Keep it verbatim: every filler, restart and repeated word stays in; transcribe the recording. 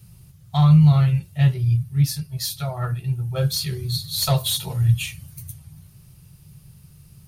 Online Eddie recently starred in the web series "Self-Storage".